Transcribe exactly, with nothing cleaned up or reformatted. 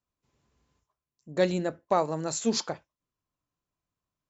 галина павловна сушка